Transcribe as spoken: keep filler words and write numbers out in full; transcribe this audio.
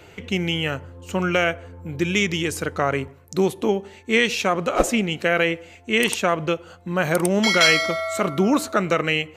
ਯਕੀਨੀ ਆ। ਸੁਣ ਲੈ ਦਿੱਲੀ ਦੀ ਇਹ ਸਰਕਾਰੀ। ਦੋਸਤੋ ਇਹ ਸ਼ਬਦ ਅਸੀਂ ਨਹੀਂ ਕਹਿ ਰਹੇ, ਇਹ ਸ਼ਬਦ ਮਹਿਰੂਮ ਗਾਇਕ ਸਰਦੂਲ ਸਿਕੰਦਰ ਨੇ